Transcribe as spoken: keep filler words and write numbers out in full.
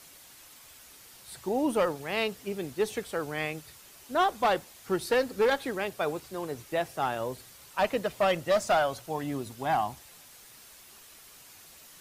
schools are ranked, even districts are ranked, not by percent, they're actually ranked by what's known as deciles. I could define deciles for you as well.